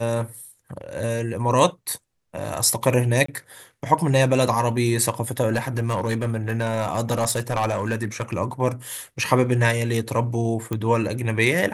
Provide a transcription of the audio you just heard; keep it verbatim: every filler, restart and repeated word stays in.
آه، الإمارات. آه، أستقر هناك بحكم إن هي بلد عربي، ثقافتها إلى حد ما قريبة مننا، أقدر أسيطر على أولادي بشكل أكبر. مش حابب إن عيالي يتربوا في دول أجنبية، إلى